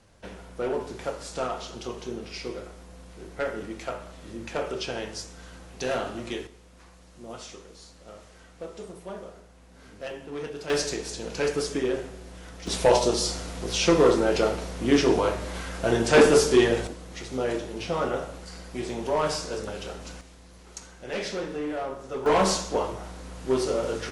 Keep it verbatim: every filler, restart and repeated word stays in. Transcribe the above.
They want to cut the starch and turn it into sugar. Apparently, if you cut if you cut the chains down, you get nice sugars, uh, but different flavour. And we had the taste test. You know, taste this beer, which is Foster's with sugar as an adjunct, the usual way, and then taste this beer, which is made in China using rice as an adjunct. And actually, the uh, the rice one was a, a